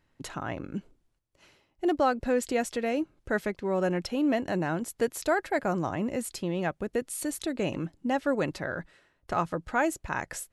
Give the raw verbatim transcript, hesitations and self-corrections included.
time. In a blog post yesterday, Perfect World Entertainment announced that Star Trek Online is teaming up with its sister game, Neverwinter, to offer prize packs